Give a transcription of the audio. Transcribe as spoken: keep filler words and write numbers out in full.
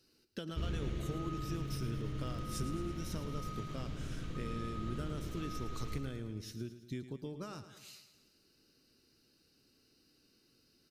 流れを効率よくするとか、スムーズさを出すとか、えー、無駄なストレスをかけないようにするっていうことが